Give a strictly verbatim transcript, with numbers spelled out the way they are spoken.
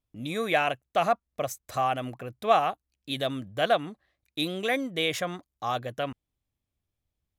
न्यूयार्क्तः प्रस्थानं कृत्वा इदं दलम् इङ्ग्लेण्ड्देशम् आगतम्।